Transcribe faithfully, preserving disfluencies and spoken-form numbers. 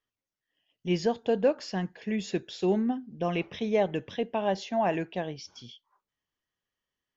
Les orthodoxes incluent ce psaume dans les prières de préparation à l'Eucharistie.